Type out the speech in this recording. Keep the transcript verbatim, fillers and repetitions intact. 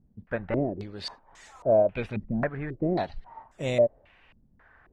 been dad. He was a business guy, but he was dad. And